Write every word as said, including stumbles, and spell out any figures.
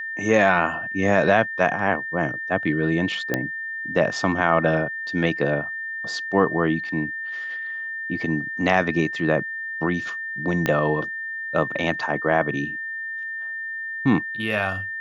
Yeah, yeah, that that I wow, that'd be really interesting. That somehow to to make a, a sport where you can you can navigate through that brief window of, of anti-gravity. Hmm. Yeah.